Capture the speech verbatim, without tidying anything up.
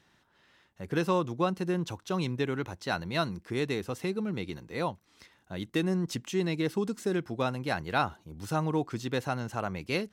그래서 누구한테든 적정 임대료를 받지 않으면 그에 대해서 세금을 매기는데요. 이때는 집주인에게 소득세를 부과하는 게 아니라 무상으로 그 집에 사는 사람에게